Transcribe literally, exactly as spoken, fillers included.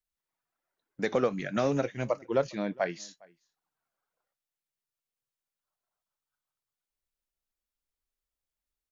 De Colombia, no de una región en particular, sino del país.